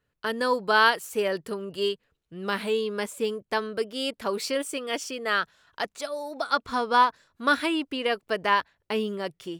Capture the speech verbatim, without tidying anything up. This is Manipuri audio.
ꯑꯅꯧꯕ ꯁꯦꯜ ꯊꯨꯝꯒꯤ ꯃꯍꯩ ꯃꯁꯤꯡ ꯇꯝꯕꯒꯤ ꯊꯧꯁꯤꯜꯁꯤꯡ ꯑꯁꯤꯅ ꯑꯆꯧꯕ ꯑꯐꯕ ꯃꯍꯩ ꯄꯤꯔꯛꯄꯗ ꯑꯩ ꯉꯛꯈꯤ꯫